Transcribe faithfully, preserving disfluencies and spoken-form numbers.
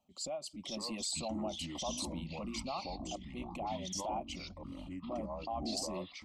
success because he has so much club speed, but he's not a big guy in stature. But obviously,